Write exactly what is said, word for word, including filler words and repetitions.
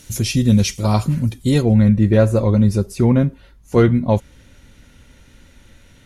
Verschiedene Sprachen und Ehrungen diverser Organisationen folgen auf